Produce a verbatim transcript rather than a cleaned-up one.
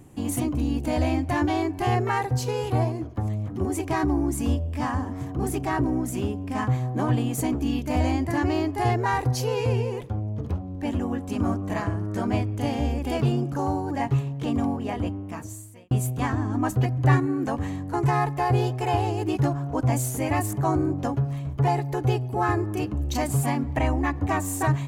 Mi sentite lentamente marcire. Musica, musica, musica, musica. Non li sentite lentamente marcire. Per l'ultimo tratto mettetevi in coda, che noi alle casse vi stiamo aspettando, con carta di credito o tessera sconto. Per tutti quanti c'è sempre una cassa